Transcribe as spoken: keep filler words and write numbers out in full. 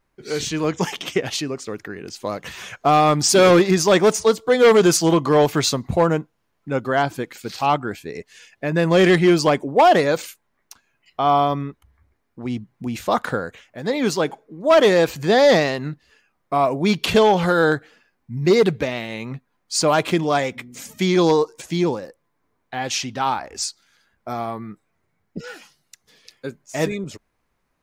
She looked like, yeah, she looks North Korean as fuck. Um, so he's like, let's let's bring over this little girl for some pornographic photography. And then later he was like, what if um, we we fuck her? And then he was like, what if then uh, we kill her mid bang so I can like feel feel it as she dies. Um, it and, seems